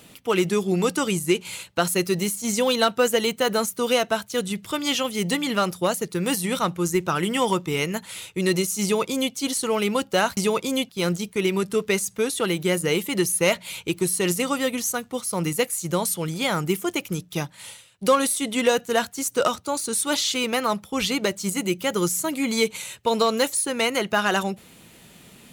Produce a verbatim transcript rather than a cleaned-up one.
pour les deux roues motorisées. Par cette décision, il impose à l'État d'instaurer à partir du premier janvier deux mille vingt-trois cette mesure imposée par l'Union européenne. Une décision inutile selon les motards, décision inutile qui indique que les motos pèsent peu sur les gaz à effet de serre et que seuls zéro virgule cinq pour cent des accidents sont liés à un défaut technique. Dans le sud du Lot, l'artiste Hortense Soaché mène un projet baptisé des cadres singuliers. Pendant neuf semaines, elle part à la rencontre